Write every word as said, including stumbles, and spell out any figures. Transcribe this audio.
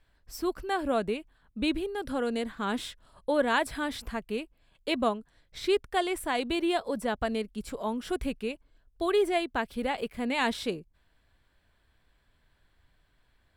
সুখনা হ্রদে বিভিন্ন ধরনের হাঁস ও রাজহাঁস থাকে এবং শীতকালে সাইবেরিয়া ও জাপানের কিছু অংশ থেকে পরিযায়ী পাখিরা এখানে আসে।